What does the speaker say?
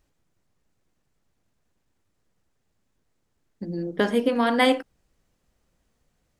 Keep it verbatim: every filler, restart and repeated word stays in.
Ừ, tôi thấy cái món đấy